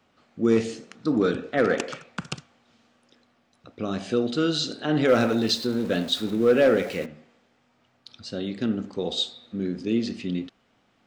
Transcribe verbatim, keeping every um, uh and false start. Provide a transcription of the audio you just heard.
with the word Eric. Apply filters, and here I have a list of events with the word Eric in. So you can of course move these if you need to.